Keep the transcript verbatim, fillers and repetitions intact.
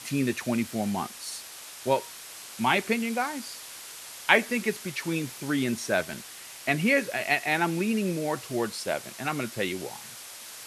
eighteen to twenty-four months. Well, my opinion, guys, I think it's between three and seven. And here's, and I'm leaning more towards seven. And I'm going to tell you why.